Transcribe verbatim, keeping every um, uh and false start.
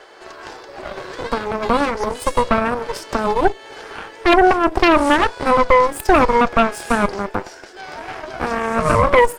നമ്മുടെ മനസ്സൊക്കെ കാണാൻ ഇഷ്ടമായി. അത് മാത്രമല്ല നല്ല ടേസ്റ്റ് വരുന്ന പ്രാവശ്യമായിരുന്നു കേട്ടോ. നല്ല ടേസ്റ്റ്